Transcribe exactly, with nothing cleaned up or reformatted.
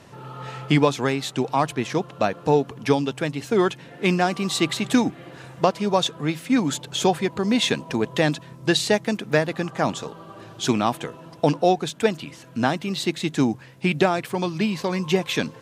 He was raised to Archbishop by Pope John the twenty-third in nineteen sixty-two, but he was refused Soviet permission to attend the Second Vatican Council. Soon after, on August twentieth, nineteen sixty-two, he died from a lethal injection